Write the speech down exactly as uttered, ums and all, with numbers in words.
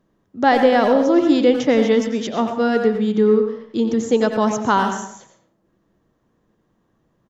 But there are also hidden treasures which offer the window into Singapore's past.